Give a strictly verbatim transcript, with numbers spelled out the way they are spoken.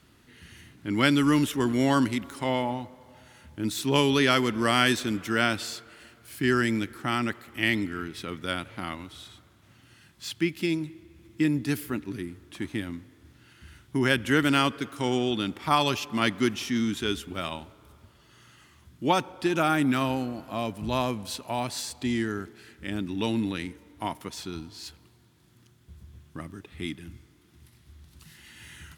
And when the rooms were warm, he'd call, and slowly I would rise and dress, fearing the chronic angers of that house, speaking indifferently to him, who had driven out the cold and polished my good shoes as well. What did I know of love's austere and lonely offices? Robert Hayden.